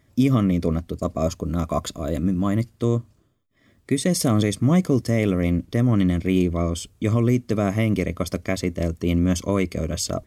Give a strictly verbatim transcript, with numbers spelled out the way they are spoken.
ihan niin tunnettu tapaus kuin nämä kaksi aiemmin mainittua. Kyseessä on siis Michael Taylorin demoninen riivaus, johon liittyvää henkirikosta käsiteltiin myös oikeudessa